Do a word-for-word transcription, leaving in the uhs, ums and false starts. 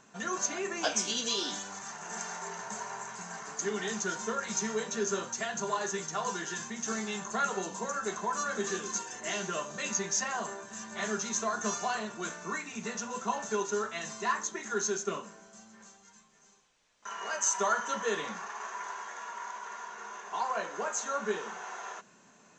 New T V. A T V. Tune into thirty-two inches of tantalizing television featuring incredible corner-to-corner images and amazing sound. Energy Star compliant with three D digital comb filter and D A C speaker system. Let's start the bidding. All right, what's your bid?